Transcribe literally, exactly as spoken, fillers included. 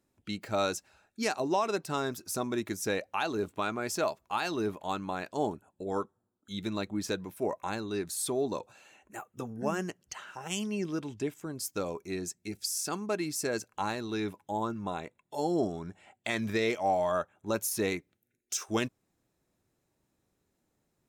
Because, yeah, a lot of the times somebody could say, I live by myself. I live on my own. Or even like we said before, I live solo. Now, the one tiny little difference, though, is if somebody says, I live on my own, and they are, let's say, twenty